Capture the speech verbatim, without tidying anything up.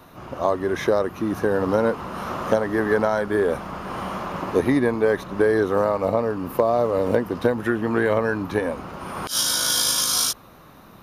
I'll get a shot of Keith here in a minute, kind of give you an idea. The heat index today is around one hundred and five. I think the temperature is going to be one hundred and ten.